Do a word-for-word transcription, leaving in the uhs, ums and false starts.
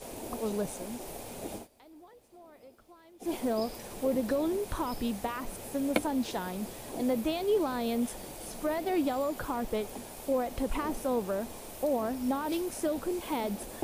or listen. And once more it climbs the hill where the golden poppy basks in the sunshine, and the dandelions spread their yellow carpet for it to pass over, or, nodding silken heads,